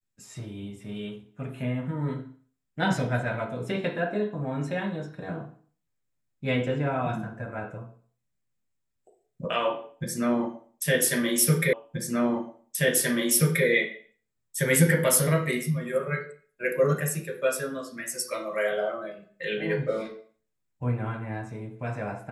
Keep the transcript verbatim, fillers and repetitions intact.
Sí, sí, porque... hmm, no, eso fue hace rato. Sí, G T A tiene como once años, creo. Y ahí ya llevaba bastante rato. Wow, pues no, se, se me hizo que, pues no, se, se me hizo que, se me hizo que pasó rapidísimo. Yo re- recuerdo casi que fue hace unos meses cuando regalaron el, el Uy, videojuego. uy, no, nada, sí, fue hace bastante.